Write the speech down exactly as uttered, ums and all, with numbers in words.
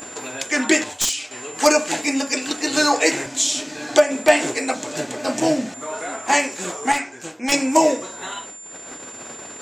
Fucking bitch. What a fucking looking looking little itch. Bang bang in the, the, the boom. Hang, man, ming, moon.